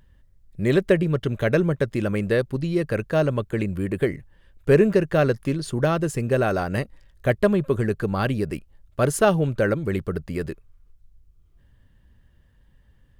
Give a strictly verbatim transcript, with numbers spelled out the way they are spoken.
நிலத்தடி மற்றும் கடல் மட்டத்தில் அமைந்த புதிய கற்கால மக்களின் வீடுகள் பெருங்கற்காலத்தில் சுடாத செங்கலாலான கட்டமைப்புகளுக்கு மாறியதை பர்சாஹோம் தளம் வெளிப்படுத்தியது.